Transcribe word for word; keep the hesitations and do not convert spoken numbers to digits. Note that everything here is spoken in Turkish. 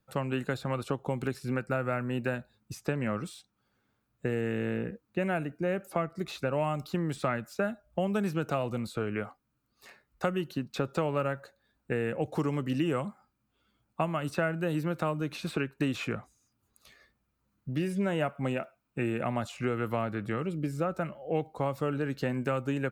Platformda ilk aşamada çok kompleks hizmetler vermeyi de istemiyoruz. Ee, genellikle hep farklı kişiler o an kim müsaitse ondan hizmet aldığını söylüyor. Tabii ki çatı olarak e, o kurumu biliyor ama içeride hizmet aldığı kişi sürekli değişiyor. Biz ne yapmayı e, amaçlıyor ve vaat ediyoruz? Biz zaten o kuaförleri kendi adıyla